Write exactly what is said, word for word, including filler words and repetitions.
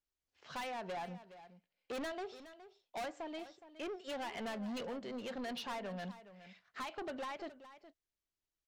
freier werden. Innerlich, äußerlich, in ihrer Energie und in ihren Entscheidungen. Heiko begleitet